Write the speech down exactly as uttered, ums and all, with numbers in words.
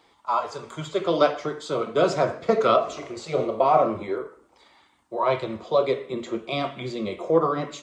Uh, it's an acoustic electric, so it does have pickups. You can see on the bottom here where I can plug it into an amp using a quarter inch